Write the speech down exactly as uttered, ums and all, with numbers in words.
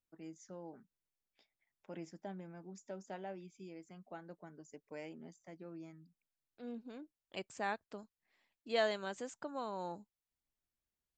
Por eso, por eso también me gusta usar la bici de vez en cuando cuando se puede y no está lloviendo. Ujú, exacto. Y además es como